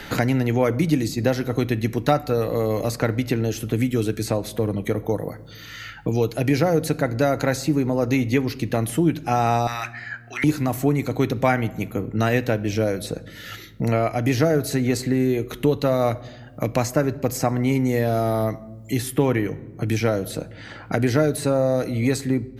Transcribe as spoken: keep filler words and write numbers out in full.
Они на него обиделись, и даже какой-то депутат э, оскорбительное что-то видео записал в сторону Киркорова. Вот. Обижаются, когда красивые молодые девушки танцуют, а у них на фоне какой-то памятник, на это обижаются. Э, обижаются, если кто-то поставит под сомнение историю, обижаются. Обижаются, если